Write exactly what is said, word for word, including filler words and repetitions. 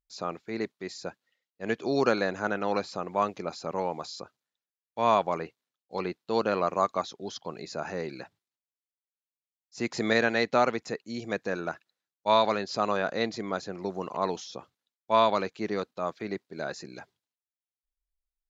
San Filippissä ja nyt uudelleen hänen ollessaan vankilassa Roomassa. Paavali oli todella rakas uskonisä heille. Siksi meidän ei tarvitse ihmetellä Paavalin sanoja ensimmäisen luvun alussa. Paavali kirjoittaa filippiläisille.